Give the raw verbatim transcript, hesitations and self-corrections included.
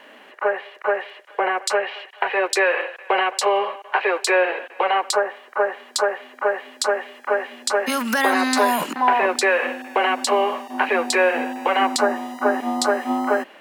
push, push. When I push, I feel good. When I pull, I feel good. When I push, push, push, push, push, push, push. You better when I push, more, more. I feel good. When I pull, I feel good. When I push, push, push, push.